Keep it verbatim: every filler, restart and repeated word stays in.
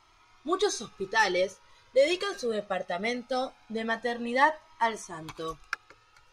Muchos hospitales dedican su departamento de maternidad al santo.